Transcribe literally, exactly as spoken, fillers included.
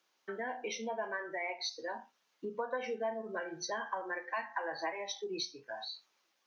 És una demanda extra i pot ajudar a normalitzar el mercat a les àrees turístiques.